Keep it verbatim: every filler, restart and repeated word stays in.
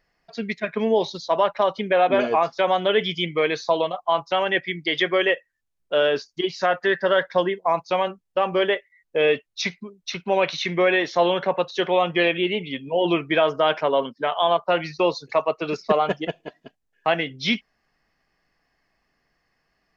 bir takımım olsun. Sabah kalkayım beraber evet. antrenmanlara gideyim böyle salona. Antrenman yapayım. Gece böyle e, geç saatlere kadar kalayım. Antrenmandan böyle e, çık, çıkmamak için böyle salonu kapatacak olan görevliye diyeyim ki ne olur biraz daha kalalım falan. Anahtar bizde olsun kapatırız falan diye. Hani ciddi